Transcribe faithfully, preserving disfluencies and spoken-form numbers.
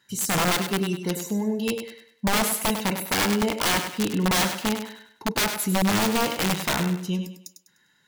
Ci sono margherite, funghi, mosche, farfalle, api, lumache, pupazzi di neve, elefanti.